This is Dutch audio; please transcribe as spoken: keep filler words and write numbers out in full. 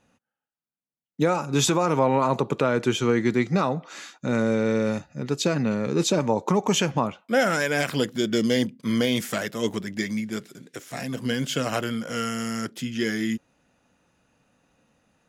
Ja, dus er waren wel een aantal partijen tussen waar ik denk, nou, uh, dat, zijn, uh, dat zijn wel knokkers, zeg maar. Nou ja, en eigenlijk de, de main, main feit ook, want ik denk niet dat weinig mensen hadden uh, T J